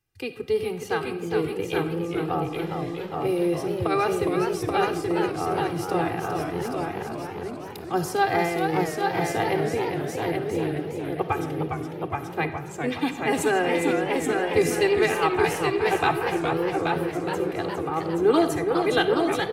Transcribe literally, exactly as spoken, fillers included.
Måske kunne det hænge sammen med det andet, og som prøver at stemme og historier og historier. Og så er og så er så anden del, så er det og bank og bank og bank bank bank. Altså altså det er selve arbejdet, bare bare bare bare tænker altså bare nødt til at komme videre.